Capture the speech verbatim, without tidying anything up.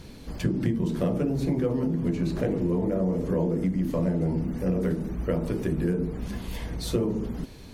to people's confidence in government, which is kind of low now after all the E B five and, and other crap that they did. So